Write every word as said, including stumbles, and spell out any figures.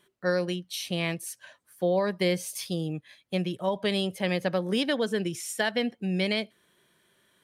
early chance for this team in the opening ten minutes. I believe it was in the seventh minute.